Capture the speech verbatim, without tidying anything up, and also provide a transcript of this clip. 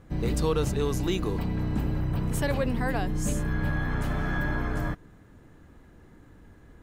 They told us it was legal. They said it wouldn't hurt us.